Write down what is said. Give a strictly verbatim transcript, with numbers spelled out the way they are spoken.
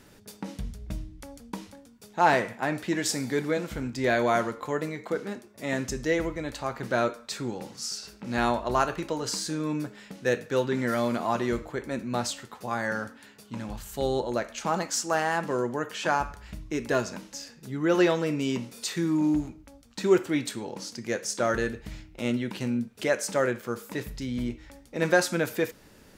Hi, I'm Peterson Goodwin from D I Y Recording Equipment, and today we're going to talk about tools. Now, a lot of people assume that building your own audio equipment must require, you know, a full electronics lab or a workshop. It doesn't. You really only need two, two or three tools to get started, and you can get started for fifty, an investment of fifty.